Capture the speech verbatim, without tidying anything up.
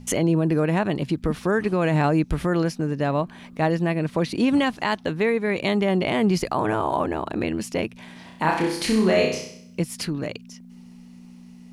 anyone to go to heaven. If you prefer to go to hell, you prefer to listen to the devil, God is not going to force you. Even if at the very, very end, end, end, you say, oh no, oh no, I made a mistake. After it's too late, it's too late.